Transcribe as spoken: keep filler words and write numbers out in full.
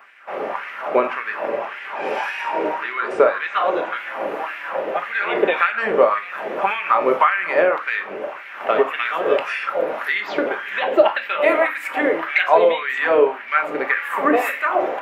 One trolley. You would say. It's the other trolley. I put it on over. Come on, man, we're buying an aeroplane. Are you stripping? That's what I thought. Get rid of the screw. Oh, yo, man's gonna get frisked out.